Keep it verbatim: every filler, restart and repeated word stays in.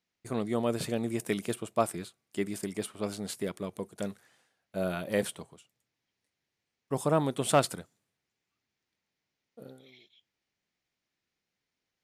οι δύο ομάδες είχαν ίδιες τελικές προσπάθειες και οι ίδιες τελικές προσπάθειες είναι αστεία, απλά ο ΠΑΟΚ ήταν ε, εύστοχος. Προχωράμε με τον Σάστρε. Ε,